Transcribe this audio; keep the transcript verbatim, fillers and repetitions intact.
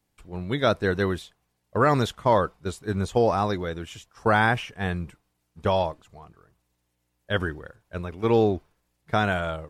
when we got there, there was around this cart, this in this whole alleyway, there was just trash and dogs wandering everywhere, and like little kind of